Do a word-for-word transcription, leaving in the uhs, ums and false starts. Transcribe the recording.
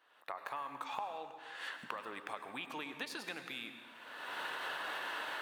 dot com called Brotherly Puck Weekly. This is going to be